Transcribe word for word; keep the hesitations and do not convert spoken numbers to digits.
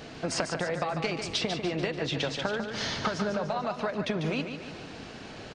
And Secretary Bob Gates championed it, as you just heard. President Obama threatened to meet